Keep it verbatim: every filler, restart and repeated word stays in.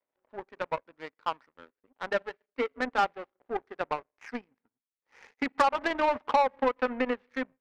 quoted about the great controversy, and every statement I've just quoted about treason. He probably knows corporate and ministry